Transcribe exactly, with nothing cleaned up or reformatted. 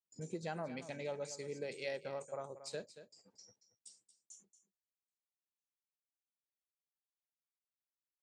তুমি কি জানো মেকানিক্যাল বা সিভিলে এআই ব্যবহার করা হচ্ছে?